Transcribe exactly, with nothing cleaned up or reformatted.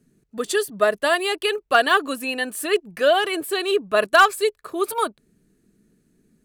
بہٕ چھس برطانیہ کین پناہ گزینن سۭتۍ غیر انسانی برتاو سۭتۍ کھوژمت۔